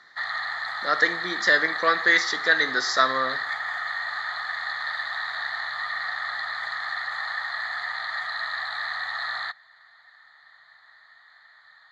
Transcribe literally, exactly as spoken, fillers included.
Nothing beats having prawn paste chicken in the summer.